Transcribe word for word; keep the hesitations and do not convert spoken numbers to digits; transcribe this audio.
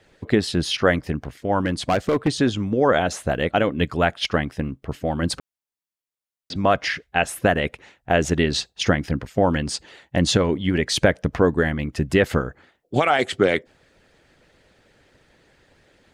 focus is strength and performance. My focus is more aesthetic. I don't neglect strength and performance, but as much aesthetic as it is strength and performance. And so you would expect the programming to differ. What I expect